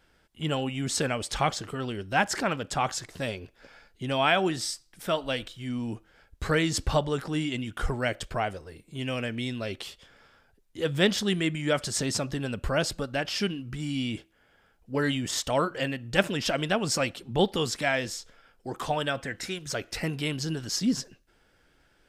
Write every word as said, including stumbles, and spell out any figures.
you know, you were saying I was toxic earlier. That's kind of a toxic thing. You know, I always felt like you praise publicly and you correct privately. You know what I mean? Like, eventually maybe you have to say something in the press, but that shouldn't be where you start. And it definitely should. I mean, that was like both those guys were calling out their teams like ten games into the season.